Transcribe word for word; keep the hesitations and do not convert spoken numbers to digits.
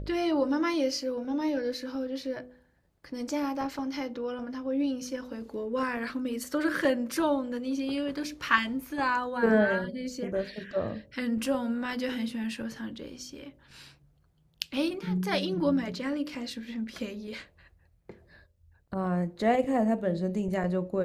对，我妈妈也是，我妈妈有的时候就是可能加拿大放太多了嘛，她会运一些回国哇，然后每次都是很重的那些，因为都是盘子啊、碗啊对，那些是的，是的。很重，我妈妈就很喜欢收藏这些。哎，那在英国买 Jellycat 是不是很便宜？啊 j a c k 它本身定价就贵。